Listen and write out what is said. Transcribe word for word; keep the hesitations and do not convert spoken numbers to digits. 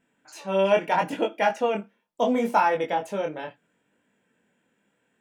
เชิญการเชิญการเชิญต้องมีทรายในการเชิญไหม